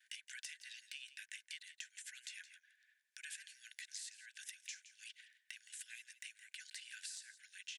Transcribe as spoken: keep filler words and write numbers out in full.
They pretended indeed that they did it to affront him, but if anyone consider the thing truly, they will find that they were guilty of sacrilege.